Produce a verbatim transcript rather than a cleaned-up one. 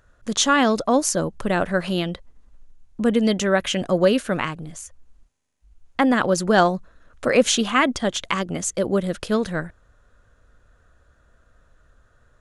The child also put out her hand, but in the direction away from Agnes. And that was well, for if she had touched Agnes, it would have killed her.